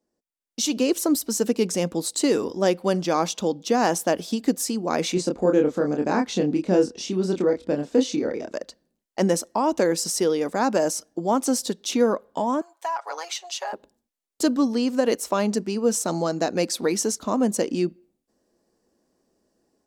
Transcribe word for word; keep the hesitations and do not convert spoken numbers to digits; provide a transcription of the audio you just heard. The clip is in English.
She gave some specific examples too, like when Josh told Jess that he could see why she supported affirmative action because she was a direct beneficiary of it. And this author, Cecilia Rabas, wants us to cheer on that relationship, to believe that it's fine to be with someone that makes racist comments at you